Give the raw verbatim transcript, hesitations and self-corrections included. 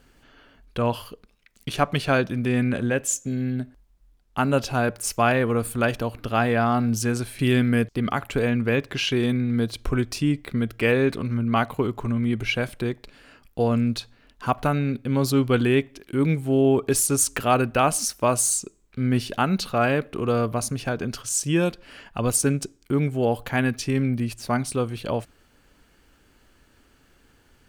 Doch ich habe mich halt in den letzten anderthalb, zwei oder vielleicht auch drei Jahren sehr, sehr viel mit dem aktuellen Weltgeschehen, mit Politik, mit Geld und mit Makroökonomie beschäftigt und habe dann immer so überlegt, irgendwo ist es gerade das, was mich antreibt oder was mich halt interessiert, aber es sind irgendwo auch keine Themen, die ich zwangsläufig auf